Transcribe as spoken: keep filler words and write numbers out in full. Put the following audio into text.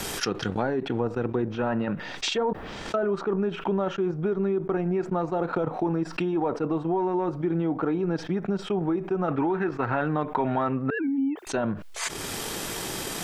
що тривають в Азербайджані. Ще одну медаль у скарбничку нашої збірної приніс Назар Хархун із Києва. Це дозволило збірній України з фітнесу вийти на друге загальнокомандне місце.